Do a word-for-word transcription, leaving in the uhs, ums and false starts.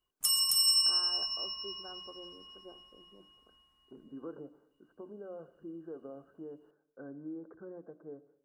A o tých vám poviem niečo viacej neskôr. Výborne. Spomínala si, že vlastne niektoré také